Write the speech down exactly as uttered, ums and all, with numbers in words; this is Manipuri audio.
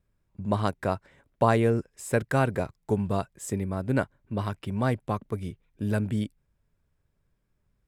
ꯃꯍꯥꯛꯀ ꯄꯥꯌꯜ ꯁꯔꯀꯥꯔꯒ ꯀꯨꯝꯕ ꯁꯤꯅꯦꯃꯥꯗꯨꯅ ꯃꯍꯥꯛꯀꯤ ꯃꯥꯏꯄꯥꯛꯄꯒꯤ ꯂꯝꯕꯤ